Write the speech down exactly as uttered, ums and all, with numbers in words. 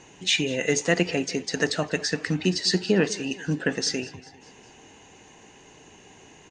Each year is dedicated to the topics of computer security and privacy.